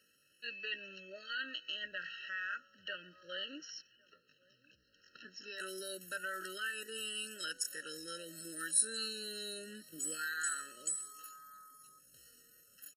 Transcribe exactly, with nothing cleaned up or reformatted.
We've been one and a half dumplings. Let's get a little better lighting. Let's get a little more zoom. Wow.